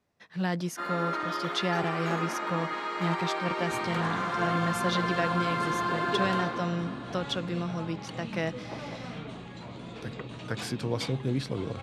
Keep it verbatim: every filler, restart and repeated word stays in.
hľadisko, proste čiara, javisko, nejaká štvrtá stena. Tvárime sa, že divák neexistuje. Čo je na tom to, čo by mohlo byť také... Tak, tak si to vlastne úplne vyslovila.